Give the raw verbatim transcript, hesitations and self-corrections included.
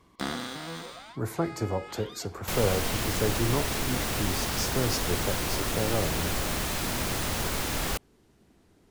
Reflective optics are preferred because they do not produce dispersive effects of their own.